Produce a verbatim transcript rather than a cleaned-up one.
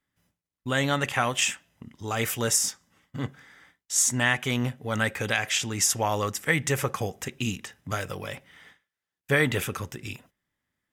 laying on the couch, lifeless, snacking when I could actually swallow. It's very difficult to eat, by the way. Very difficult to eat.